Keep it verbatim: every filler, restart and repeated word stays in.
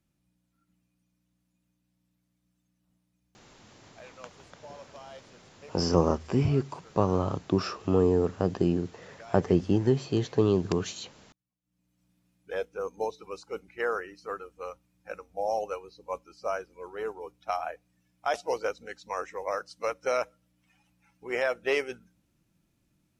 Золотые купола душу мою радуют. Отойди, Дуси, что не дождь. That uh, most of us couldn't carry, sort of uh, had a maul that was about the size of a railroad tie. I suppose that's mixed martial arts, but uh, we have David